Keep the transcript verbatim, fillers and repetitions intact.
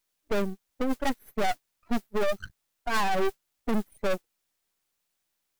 dim bywgraffiad, cofiwch, baw, bwysig.